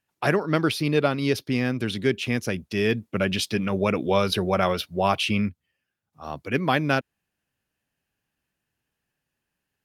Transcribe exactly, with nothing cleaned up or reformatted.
I don't remember seeing it on E S P N. There's a good chance I did, but I just didn't know what it was or what I was watching. Uh, but it might not